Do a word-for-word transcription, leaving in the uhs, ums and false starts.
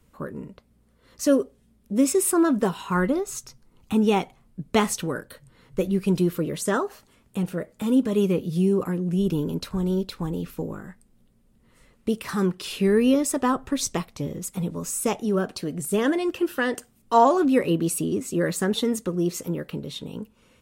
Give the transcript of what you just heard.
important. So this is some of the hardest and yet best work that you can do for yourself and for anybody that you are leading in twenty twenty-four. Become curious about perspectives, and it will set you up to examine and confront all of your A B Cs, your assumptions, beliefs, and your conditioning,